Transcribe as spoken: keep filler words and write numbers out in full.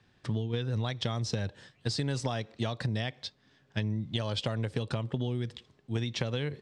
comfortable with. And like John said, as soon as like y'all connect and y'all are starting to feel comfortable with with each other,